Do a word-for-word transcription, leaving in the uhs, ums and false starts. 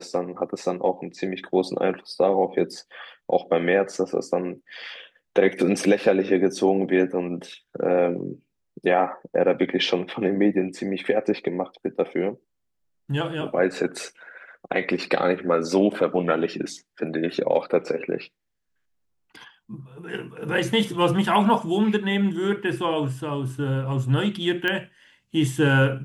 dann hat es dann auch einen ziemlich großen Einfluss darauf, jetzt auch beim März, dass es dann direkt ins Lächerliche gezogen wird und ähm, ja, er da wirklich schon von den Medien ziemlich fertig gemacht wird dafür. Ja, ja. Wobei es jetzt eigentlich gar nicht mal so verwunderlich ist, finde ich auch tatsächlich. Weiß nicht, was mich auch noch wundern nehmen würde, so aus, aus, äh, aus Neugierde, ist, äh,